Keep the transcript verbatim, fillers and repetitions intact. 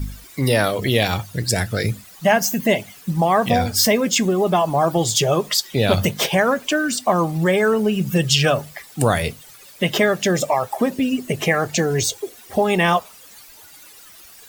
No, yeah, exactly. That's the thing. Marvel, yeah. say what you will about Marvel's jokes, yeah. but the characters are rarely the joke. Right. The characters are quippy. The characters point out